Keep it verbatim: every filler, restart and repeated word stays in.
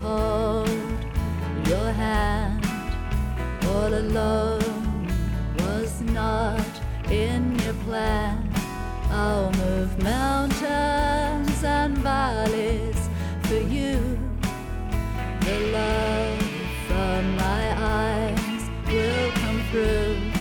hold your hand all alone was not in your plan. I'll move mountains and valleys for you. The love from my eyes will come through.